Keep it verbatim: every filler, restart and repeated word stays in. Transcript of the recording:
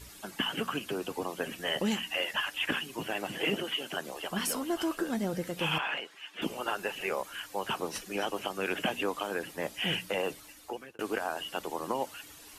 田作りというところのですね、えー、はちかいにございます映像シアターにお邪魔しております。あ、そんな遠くまでお出かけに。はい、そうなんですよ。もう多分、ミワードさんのいるスタジオからですね、うん、えー、ごメートルぐらいしたところの